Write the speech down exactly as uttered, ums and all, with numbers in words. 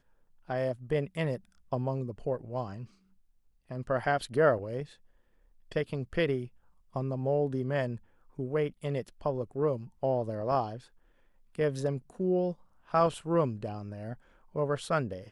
I have been in it among the port wine, and perhaps Garraways, taking pity on the mouldy men who wait in its public room all their lives, gives them cool house room down there over Sundays.